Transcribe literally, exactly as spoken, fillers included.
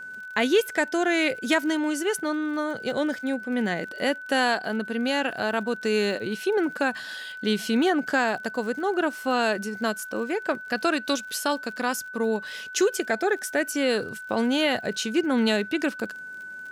А есть, которые явно ему известны, он, он их не упоминает. Это, например, работы Ефименко или Ефименко, такого этнографа девятнадцатого века, который тоже писал как раз про чути, который, кстати, вполне очевидно, у меня эпиграф как